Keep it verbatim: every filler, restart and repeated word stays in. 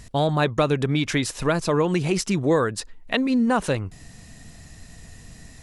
All my brother Dimitri's threats are only hasty words and mean nothing.